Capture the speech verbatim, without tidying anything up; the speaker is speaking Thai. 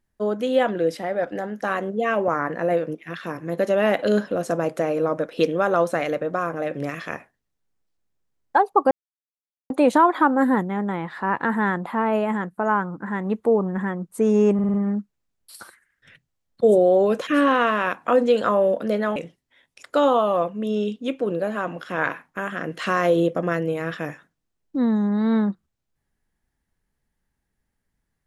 โซเดียมหรือใช้แบบน้ำตาลหญ้าหวานอะไรแบบเนี้ยค่ะมันก็จะได้เออเราสบายใจเราแบบเห็นว่าเราใส่อะไรไปบ้างอะไรแบบเนี้ยค่ะแล้วปกติชอบทำอาหารแนวไหนคะอาหารไทยอาหารฝรั่งอาหารญี่ปุ่นอาหารจีนโหถ้าเอาจริงๆเอาเน้นเอาก็มีญี่ปุ่นก็ทำค่ะอาหารไทยประมาณเนี้ยค่ะอืม